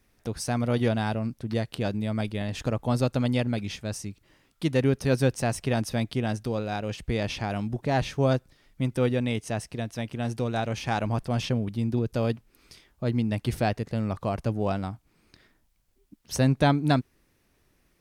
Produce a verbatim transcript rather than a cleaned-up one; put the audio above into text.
számára, hogy olyan áron tudják kiadni a megjelenéskor a konzolt, amennyire meg is veszik. Kiderült, hogy az ötszázkilencvenkilenc dolláros pé es három bukás volt, mint ahogy a négyszázkilencvenkilenc dolláros háromszázhatvan sem úgy indult, hogy, hogy mindenki feltétlenül akarta volna. Szerintem nem